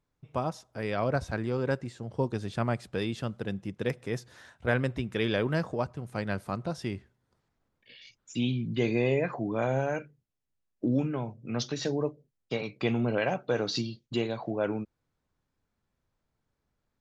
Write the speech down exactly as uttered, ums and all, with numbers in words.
Pass, eh, ahora salió gratis un juego que se llama Expedition treinta y tres, que es realmente increíble. ¿Alguna vez jugaste un Final Fantasy? Sí, llegué a jugar uno, no estoy seguro qué, qué número era, pero sí llegué a jugar uno.